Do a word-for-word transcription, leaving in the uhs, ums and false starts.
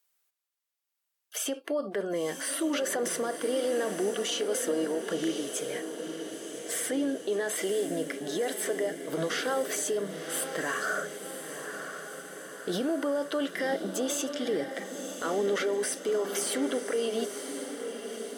Все подданные с ужасом смотрели на будущего своего повелителя. Сын и наследник герцога внушал всем страх. Ему было только десять лет, а он уже успел всюду проявить